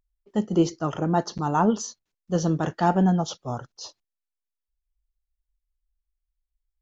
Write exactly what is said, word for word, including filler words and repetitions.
L'aspecte trist dels ramats malalts desembarcaven en els ports.